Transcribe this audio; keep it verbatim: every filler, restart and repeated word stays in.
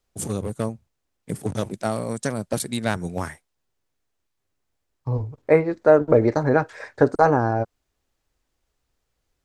phù hợp hay không. Nếu phù hợp thì tao chắc là tao sẽ đi làm ở ngoài. Ồ, ê, ta, bởi vì tao thấy là thực ra là